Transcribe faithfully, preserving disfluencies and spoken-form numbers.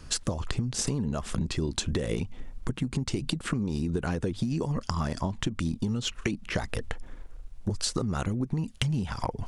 thought him sane enough until today, but you can take it from me that either he or I ought to be in a straitjacket. What's the matter with me anyhow?